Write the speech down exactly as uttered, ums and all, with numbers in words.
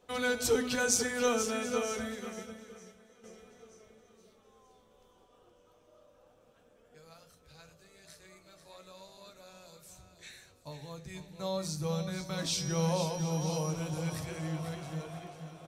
تو کسی را نداری. یه وقت پرده خیمه بالا رفت، آقا دید نازدانه مشیاب وارد خیمه کرد.